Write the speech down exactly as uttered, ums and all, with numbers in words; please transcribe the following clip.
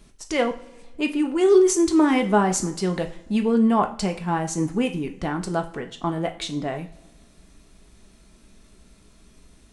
Still, if you will listen to my advice, Matilda, you will not take Hyacinth with you down to Luffbridge on election day.